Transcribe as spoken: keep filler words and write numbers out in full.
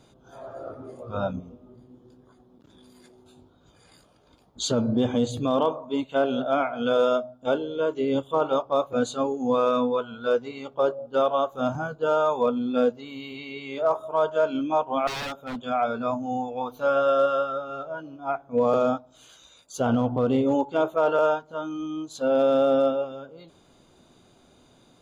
آمين. سبح اسم ربك الأعلى الذي خلق فسوى والذي قدر فهدى والذي أخرج المرعى فجعله غثاء أحوى سنقرئك فلا تنسى